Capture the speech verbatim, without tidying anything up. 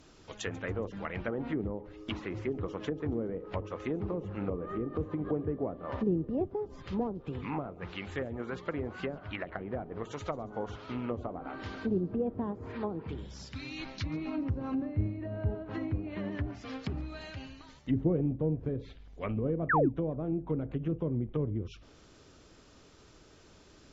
ochenta y dos, cuarenta, veintiuno y seiscientos ochenta y nueve, ochocientos, novecientos cincuenta y cuatro. Limpiezas Monty. Más de quince años de experiencia y la calidad de nuestros trabajos nos avalan. Limpiezas Monty. Y fue entonces cuando Eva tentó a Adán con aquellos dormitorios.